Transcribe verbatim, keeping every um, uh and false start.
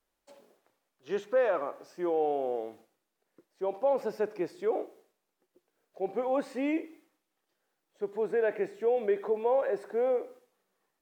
j'espère, si on, si on pense à cette question, qu'on peut aussi se poser la question, mais comment est-ce que